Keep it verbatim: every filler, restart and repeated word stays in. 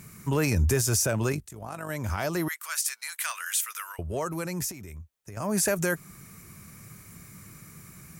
Assembly and disassembly to honoring highly requested new colors for their award-winning seating, they always have their